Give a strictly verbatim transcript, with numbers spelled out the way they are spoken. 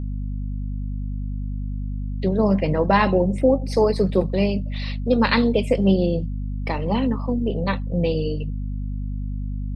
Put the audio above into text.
Đúng rồi, phải nấu ba bốn phút sôi sùng sục lên. Nhưng mà ăn cái sợi mì cảm giác nó không bị nặng nề.